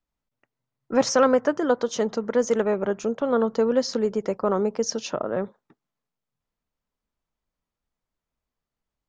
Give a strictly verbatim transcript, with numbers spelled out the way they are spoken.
Verso la metà dell'Ottocento il Brasile aveva raggiunto una notevole solidità economica e sociale.